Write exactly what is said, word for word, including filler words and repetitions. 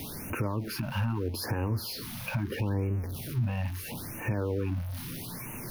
Drugs at Howard's house: cocaine, meth, heroin.